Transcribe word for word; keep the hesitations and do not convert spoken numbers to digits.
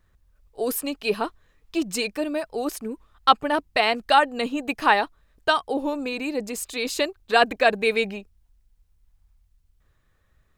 ਉਸ ਨੇ ਕਿਹਾ ਕੀ ਜੇਕਰ ਮੈਂ ਉਸ ਨੂੰ ਆਪਣਾ ਪੈਨ ਕਾਰਡ ਨਹੀਂ ਦਿਖਾਇਆ, ਤਾਂ ਉਹ ਮੇਰੀ ਰਜਿਸਟ੍ਰੇਸ਼ਨ ਰੱਦ ਕਰ ਦੇਵੇਗੀ।